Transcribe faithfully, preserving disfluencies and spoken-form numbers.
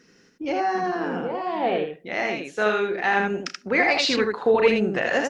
Yeah. Yay. Yay. So um, we're actually recording this